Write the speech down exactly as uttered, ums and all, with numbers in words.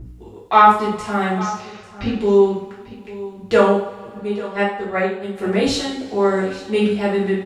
oftentimes people don't maybe don't have the right information or maybe haven't been